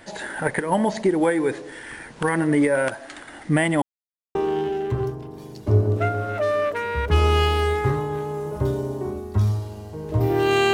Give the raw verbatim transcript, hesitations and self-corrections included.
I could almost get away with running the uh, manual.